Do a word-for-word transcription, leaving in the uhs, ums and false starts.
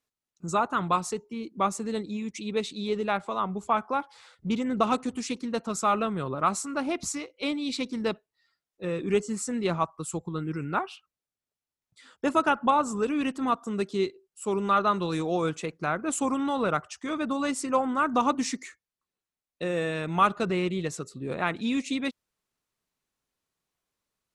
Zaten bahsettiği, bahsedilen i üç, i beş, i yediler falan bu farklar birini daha kötü şekilde tasarlamıyorlar. Aslında hepsi en iyi şekilde e, üretilsin diye hatta sokulan ürünler. Ve fakat bazıları üretim hattındaki sorunlardan dolayı o ölçeklerde sorunlu olarak çıkıyor ve dolayısıyla onlar daha düşük e, marka değeriyle satılıyor. Yani i üç, i beş